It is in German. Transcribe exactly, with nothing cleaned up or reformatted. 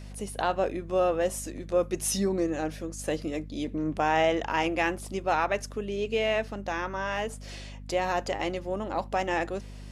Sich's aber über, weißt du, über Beziehungen in Anführungszeichen ergeben, weil ein ganz lieber Arbeitskollege von damals, der hatte eine Wohnung auch bei einer größeren